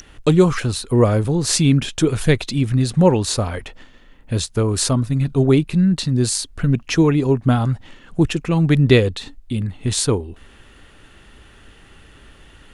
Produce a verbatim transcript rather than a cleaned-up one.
Alyosha's arrival seemed to affect even his moral side, as though something had awakened in this prematurely old man which had long been dead in his soul.